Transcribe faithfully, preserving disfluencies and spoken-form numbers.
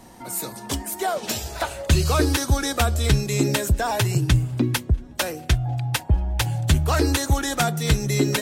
Let's go. Chikondi kuli batindi ne starting. Hey. Chikondi kuli batindi ne